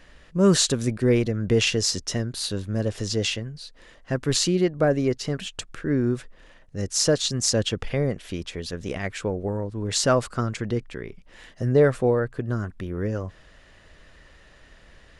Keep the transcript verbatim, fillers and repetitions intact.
Most of the great ambitious attempts of metaphysicians have proceeded by the attempt to prove that such and such apparent features of the actual world were self-contradictory, and therefore could not be real.